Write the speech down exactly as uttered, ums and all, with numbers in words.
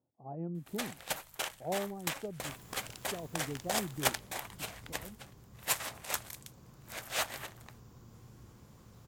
I am king. All my subjects shall think as I do, he said.